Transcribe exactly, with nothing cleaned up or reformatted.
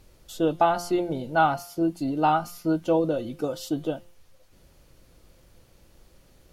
是巴西米纳斯吉拉斯州的一个市镇。